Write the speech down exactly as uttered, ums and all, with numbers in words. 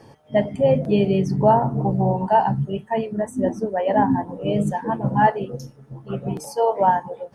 ndategerezwa guhunga afurika y'iburasirazuba. yari ahantu heza. hano hari ibisobanuro